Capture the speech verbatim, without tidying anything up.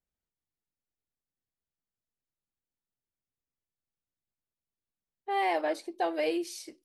É, eu acho que talvez.